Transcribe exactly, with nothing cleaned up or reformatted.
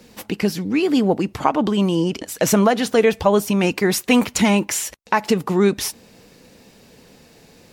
Because really what we probably need is some legislators, policymakers, think tanks, active groups